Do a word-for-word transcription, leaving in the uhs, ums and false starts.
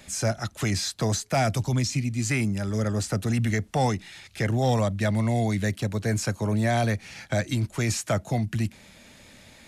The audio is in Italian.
a questo Stato, come si ridisegna allora lo Stato libico e poi che ruolo abbiamo noi, vecchia potenza coloniale, eh, in questa complicata